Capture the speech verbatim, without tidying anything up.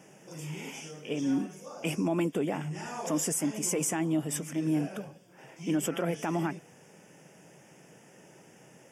eh, es momento ya. Son sesenta y seis años de sufrimiento y nosotros estamos aquí.